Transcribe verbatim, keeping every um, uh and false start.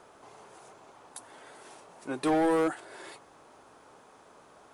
And the door